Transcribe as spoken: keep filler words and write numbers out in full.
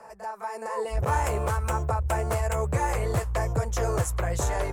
Давай наливай, мама, папа, не ругай, лето кончилось, прощай.